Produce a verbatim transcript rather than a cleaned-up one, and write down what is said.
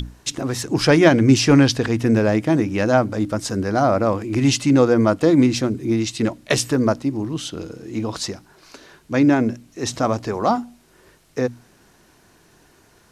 Usaian misioneste egiten dela ikan, egia da, aipatzen dela, giristino den batek, giristino esten bati buruz uh, igortzia. Baina ez da bateola,